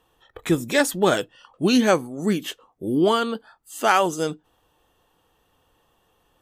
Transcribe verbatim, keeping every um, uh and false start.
Because guess what? We have reached one thousand